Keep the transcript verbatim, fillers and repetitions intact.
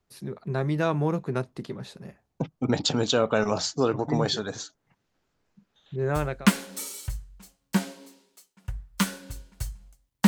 すね涙もろくなってきましたね。めちゃめちゃわかります。それ僕も一緒です。で、なんか